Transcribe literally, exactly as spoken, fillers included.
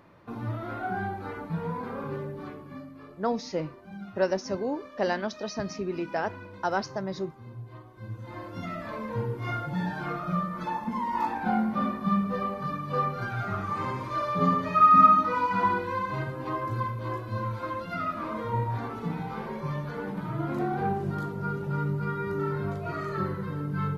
No ho sé, però de segur que la nostra sensibilitat abasta més objectes.